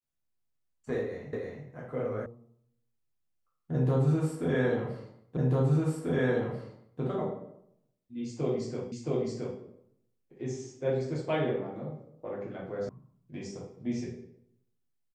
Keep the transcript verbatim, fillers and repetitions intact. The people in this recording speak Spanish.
Sí, sí, de acuerdo. Entonces, este, entonces, este, te toca. Listo, listo, listo, listo. Es, ¿te has visto Spider-Man, no? Para que la puedas. Listo, dice.